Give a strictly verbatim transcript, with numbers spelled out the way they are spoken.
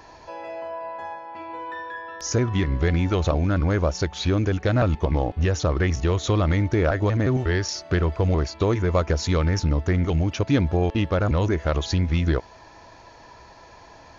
Sed bienvenidos a una nueva sección del canal. Como ya sabréis, yo solamente hago M Vs, pero como estoy de vacaciones no tengo mucho tiempo, y para no dejaros sin vídeo,